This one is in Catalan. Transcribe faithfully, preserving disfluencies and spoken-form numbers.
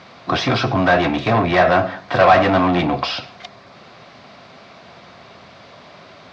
Educació secundària Miquel Biada treballen amb Linux.